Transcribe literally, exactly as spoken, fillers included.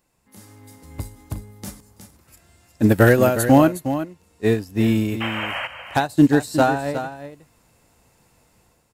And the very last, the very one, last one is the passenger, passenger side, side